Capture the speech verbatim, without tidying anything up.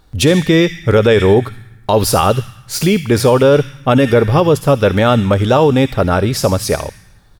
જેમ કે હૃદયરોગ, અવસાદ, slip disorder અને ગર્ભાવસ્થા દરમિયાન મહિલાઓને થનારી સમસ્યાઓ.